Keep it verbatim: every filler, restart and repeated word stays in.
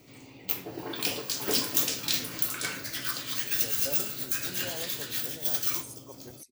ده ممكن يكون له علاقة بإن أنا ما عنديش ثقة بنفسي